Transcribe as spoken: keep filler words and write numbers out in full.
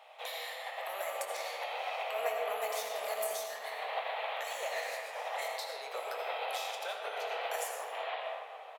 Moment. Moment, Moment, ich bin ganz sicher. Ah, hier. Entschuldigung. Stempelt. Achso.